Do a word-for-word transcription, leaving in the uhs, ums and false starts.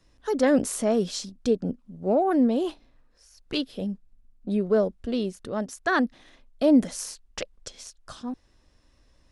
I don't say she didn't warn me. Speaking, you will please to understand, in the strictest con...